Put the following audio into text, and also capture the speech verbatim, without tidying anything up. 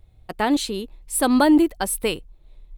जातांशी संबंधित असते.